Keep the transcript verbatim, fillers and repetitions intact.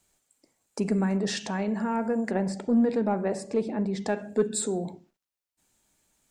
Die Gemeinde Steinhagen grenzt unmittelbar westlich an die Stadt Bützow.